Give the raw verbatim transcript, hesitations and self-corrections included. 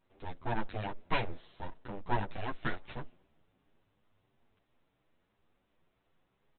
tra quello che io penso e quello che io faccio,